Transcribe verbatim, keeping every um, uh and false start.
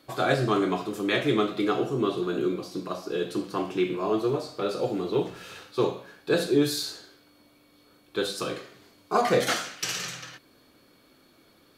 auf der Eisenbahn gemacht und von Märklin waren die Dinger auch immer so, wenn irgendwas zum, Bas äh, zum Zusammenkleben war und sowas, war das auch immer so. So, das ist das Zeug. Okay.